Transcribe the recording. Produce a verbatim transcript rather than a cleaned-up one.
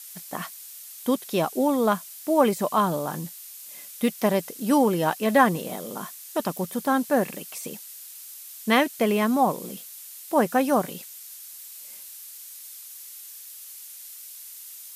tutkija Ulla, puoliso Allan, tyttäret Julia ja Daniella, jota kutsutaan Pörriksi, näyttelijä Molli, poika Jori.